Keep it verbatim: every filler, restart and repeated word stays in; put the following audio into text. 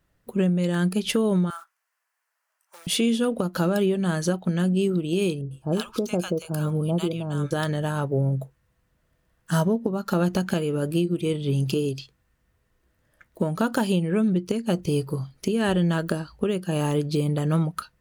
Kuremera nk'ekyoma. Omushaija ogu akaba ariyo naaza kunaga ihuri eri arikuteekateeka ngu hiine ariyo namuzaanira aha bwonko ahabw'okuba akaba atakareebaga ihuri eriri nk'eri. Konka akahindura omu biteekateeko tiyarinaga kureka yarigyenda n'omuka.